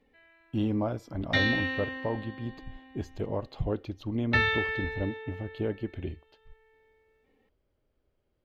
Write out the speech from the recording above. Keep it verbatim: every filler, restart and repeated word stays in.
Ehemals ein Alm- und Bergbaugebiet ist der Ort heute zunehmend durch den Fremdenverkehr geprägt.